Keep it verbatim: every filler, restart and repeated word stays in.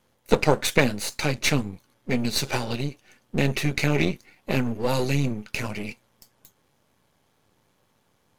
The park spans Taichung Municipality, Nantou County, and Hualien County.